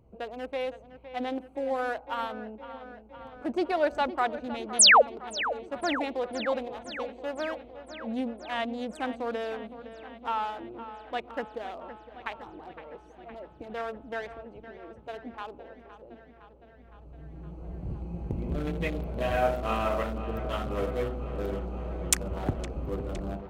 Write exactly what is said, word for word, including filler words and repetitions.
that interface. And then for um, particular sub-projects, you may need additional dependencies. So for example, if you're building an S S H server, you uh, need some sort of um, like crypto Python libraries. You know, there are various ones you can use that are compatible with this. One of the things that uh, runs with Android is